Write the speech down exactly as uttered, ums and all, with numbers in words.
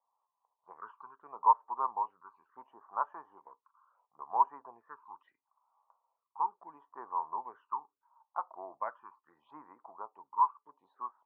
Завръщането на Господа може да се случи в нашия живот, но може и да не се случи. Колко ли ще е вълнуващо, ако обаче сте живи, когато Господ Исус